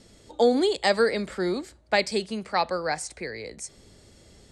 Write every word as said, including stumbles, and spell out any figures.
Only ever improve by taking proper rest periods.